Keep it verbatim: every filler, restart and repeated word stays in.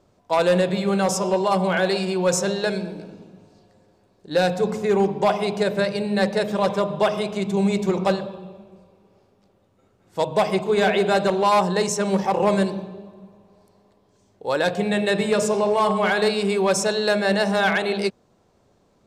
قال نبينا صلى الله عليه وسلم: لا تكثروا الضحك فإن كثرة الضحك تميت القلب. فالضحك يا عباد الله ليس محرما، ولكن النبي صلى الله عليه وسلم نهى عن الإكثار